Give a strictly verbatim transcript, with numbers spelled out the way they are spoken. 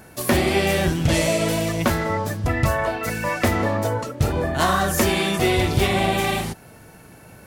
Filmy az idején.